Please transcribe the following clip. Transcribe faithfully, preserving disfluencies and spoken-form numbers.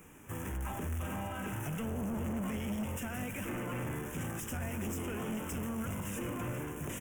I don't wanna be a tiger, 'cause tigers play too rough.